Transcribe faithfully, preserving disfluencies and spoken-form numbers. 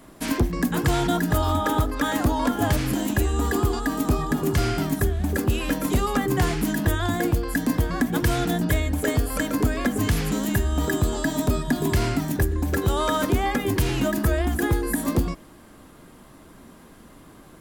I'm gonna pour out my whole love to you. It's you and I tonight. I'm gonna dance and sing praises to you. Lord, here in your presence.